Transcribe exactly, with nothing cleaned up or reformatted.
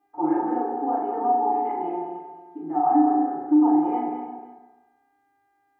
குழம்புல உப்பு அதிகமா போட்டுட்டேனே, இந்த ஆளு வந்து கத்துப்பானே.